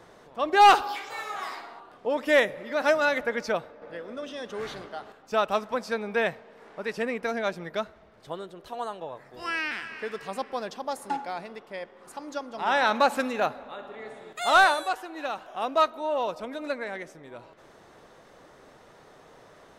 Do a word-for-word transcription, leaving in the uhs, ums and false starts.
덤벼! 오케이, 이건 할만하겠다, 그쵸? 네, 운동신경 좋으시니까. 자, 다섯 번 치셨는데 어떻게 재능 있다고 생각하십니까? 저는 좀 타고난 것 같고. 그래도 다섯 번을 쳐봤으니까 핸디캡 삼 점 정도. 아예 안 받습니다. 아, 드리겠습니다. 아예 안 받습니다. 안 받고 정정당당히 하겠습니다.